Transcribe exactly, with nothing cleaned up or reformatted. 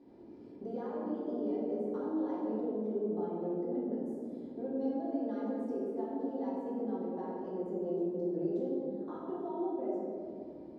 The I B E M is unlikely to include binding commitments. Remember, the United States currently lacks economic back in its engagement in the region after former President